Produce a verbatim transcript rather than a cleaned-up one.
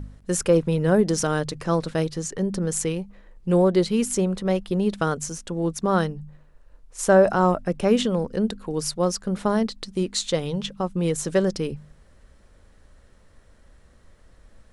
This gave me no desire to cultivate his intimacy, nor did he seem to make any advances towards mine. So our occasional intercourse was confined to the exchange of mere civility.